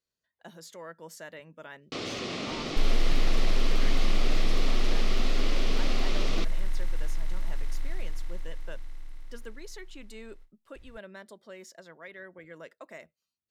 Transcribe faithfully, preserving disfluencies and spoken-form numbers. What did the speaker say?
a historical setting, but I'm I, I don't have an answer for this, and I don't have experience with it, but does the research you do put you in a mental place as a writer where you're like, okay,